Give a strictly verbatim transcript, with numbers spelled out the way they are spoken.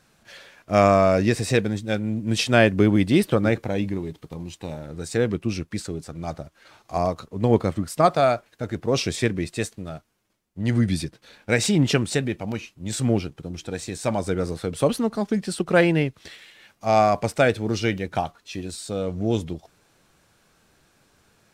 Если Сербия начинает боевые действия, она их проигрывает, потому что за Сербией тут же вписывается НАТО. А новый конфликт с НАТО, как и прошлый, Сербия, естественно, не вывезет. Россия ничем Сербии помочь не сможет, потому что Россия сама завязала в своем собственном конфликте с Украиной. А поставить вооружение как? Через воздух.